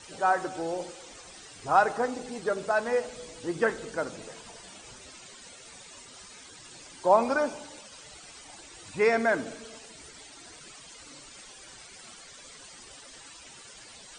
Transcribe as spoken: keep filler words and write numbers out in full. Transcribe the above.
Card को झारखंड की जनता ने रिजेक्ट कर दिया। कांग्रेस जेएमएम